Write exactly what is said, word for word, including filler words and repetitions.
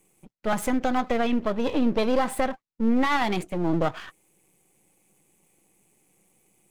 Tu acento no te va a impedir, impedir hacer nada en este mundo.